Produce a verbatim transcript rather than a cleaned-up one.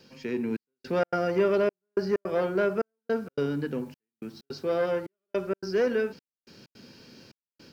chez nous ce soir, il y aura la buzz, il y aura la buzz. Venez donc chez nous ce soir, il y aura la buzz et le